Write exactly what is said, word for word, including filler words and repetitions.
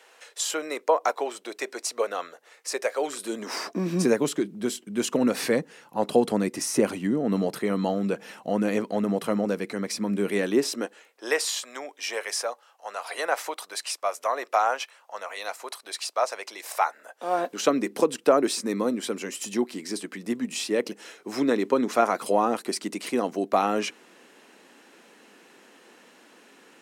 Ce n'est pas à cause de tes petits bonhommes, c'est à cause de nous. Mm-hmm. C'est à cause que de, de ce qu'on a fait. Entre autres, on a été sérieux, on a montré un monde, on a, on a montré un monde avec un maximum de réalisme. Laisse-nous gérer ça. On n'a rien à foutre de ce qui se passe dans les pages, on n'a rien à foutre de ce qui se passe avec les fans. Ouais. Nous sommes des producteurs de cinéma et nous sommes un studio qui existe depuis le début du siècle. Vous n'allez pas nous faire à croire que ce qui est écrit dans vos pages